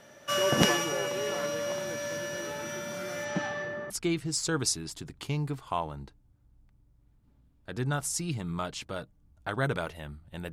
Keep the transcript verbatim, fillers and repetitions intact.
Gave his services to the King of Holland. I did not see him much, but I read about him in a